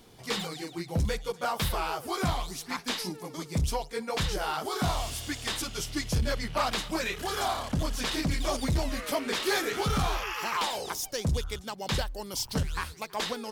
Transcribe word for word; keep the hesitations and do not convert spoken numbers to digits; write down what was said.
A million, we gon' make about five. What up? We speak the truth and we ain't talking no jive. What up? Speaking to the streets and everybody's with it. What up? Once again, you know we only come to get it. What up? I stay wicked, now I'm back on the strip. Like I went on